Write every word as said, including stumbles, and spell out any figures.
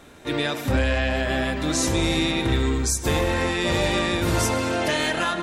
E a fé dos filhos teus.